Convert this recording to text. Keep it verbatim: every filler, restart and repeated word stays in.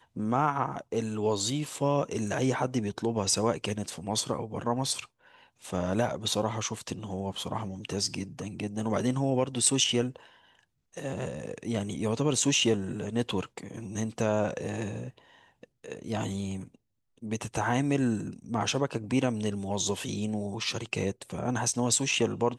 مع الوظيفة اللي أي حد بيطلبها سواء كانت في مصر أو برا مصر. فلا بصراحة شفت إن هو بصراحة ممتاز جدا جدا. وبعدين هو برضو سوشيال، آه يعني يعتبر سوشيال نتورك، إن أنت آه يعني بتتعامل مع شبكة كبيرة من الموظفين والشركات. فأنا حاسس إن هو سوشيال برضو.